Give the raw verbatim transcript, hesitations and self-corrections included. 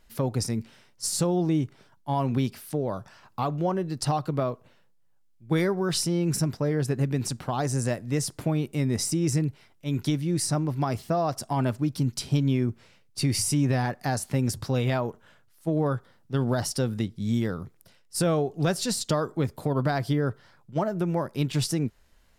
focusing solely on week four. I wanted to talk about where we're seeing some players that have been surprises at this point in the season and give you some of my thoughts on if we continue to see that as things play out for the rest of the year. So let's just start with quarterback here. One of the more interesting